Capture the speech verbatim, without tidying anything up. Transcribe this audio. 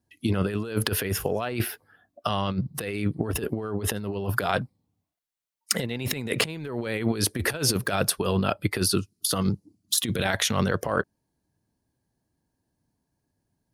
you know, they lived a faithful life. Um, they were, th- were within the will of God. And anything that came their way was because of God's will, not because of some stupid action on their part.